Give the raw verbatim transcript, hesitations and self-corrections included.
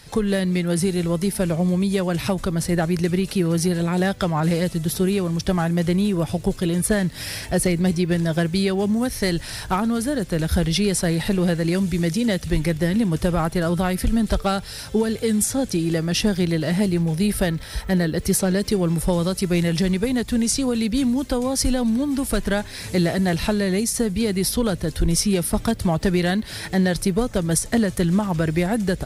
كل من وزير الوظيفة العمومية والحوكمة السيد عبيد البريكي ووزير العلاقة مع الهيئات الدستورية والمجتمع المدني وحقوق الإنسان السيد مهدي بن غربية وممثل عن وزارة الخارجية سيحل هذا اليوم بمدينة بن جدان لمتابعة الأوضاع في المنطقة والإنصات إلى مشاغل الأهالي، مضيفا أن الاتصالات والمفاوضات بين الجانبين التونسي والليبي متواصلة منذ فترة، إلا أن الحل ليس بيد السلطة التونسية فقط، معتبرا أن ارتباط مسألة المعبر بعدة